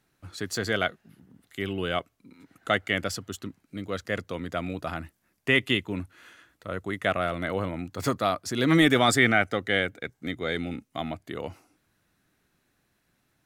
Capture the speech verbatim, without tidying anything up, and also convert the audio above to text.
sitten se siellä killui ja kaikkeen tässä pysty niin kuin edes kertoa, mitä muuta hän teki, kun tämä on joku ikärajallinen ohjelma. Mutta tota, silleen mä mietin vaan siinä, että okei, että, että niin kuin ei mun ammatti ole